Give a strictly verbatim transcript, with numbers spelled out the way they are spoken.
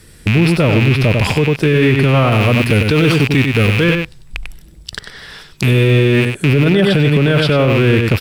רובוסטה, רובוסטה פחות יקרה, ערביקה יותר איכותית בהרבה. ונניח שאני קונה עכשיו